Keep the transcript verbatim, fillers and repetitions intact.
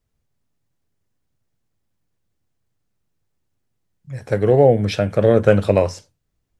تجربة ومش هنكررها تاني خلاص.